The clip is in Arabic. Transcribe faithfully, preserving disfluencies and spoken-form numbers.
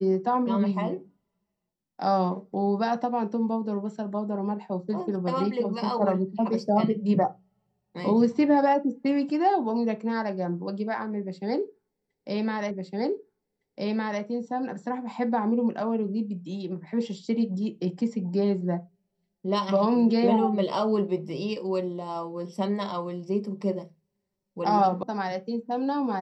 طعمه طعمه رهيب. حلو؟ آه، وبقى طبعًا توم باودر وبصل باودر وملح آه، وفلفل وبابريكا التوابلِك بقى وسكر، وبتحطي التوابل والحبشتكنات. دي بقى، ماشي. واسيبها بقى تستوي كده وأقوم راكناها على جنب، وآجي بقى أعمل بشاميل، آآ معلقة بشاميل، آآ معلقتين سمنة، بصراحة باحب أعمله من الأول وأجيب بالدقيق، ما باحبش أشتري الدقيق الكيس الجاهز ده، لأ إحنا باقوم جاية بنعمله من الأول بالدقيق وال والسمنة أو الزيت وكده، وال آه، معلقتين سمنة ومع